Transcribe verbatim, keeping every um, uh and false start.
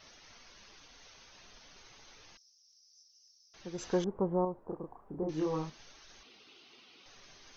Расскажи, пожалуйста, как у тебя дела?